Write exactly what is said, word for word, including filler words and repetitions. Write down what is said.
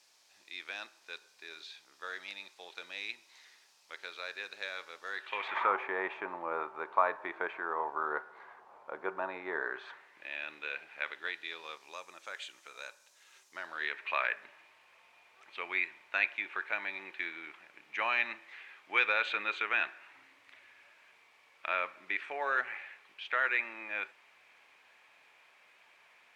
event that is very meaningful to me, because I did have a very close association with the Clyde P. Fisher over a good many years, and uh, have a great deal of love and affection for that memory of Clyde. So we thank you for coming to join with us in this event. Uh, before starting uh,